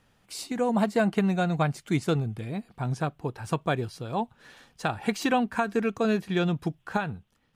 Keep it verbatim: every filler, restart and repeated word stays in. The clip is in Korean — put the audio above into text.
핵실험하지 않겠는가 하는 관측도 있었는데 방사포 다섯 발이었어요. 자, 핵실험 카드를 꺼내 들려는 북한.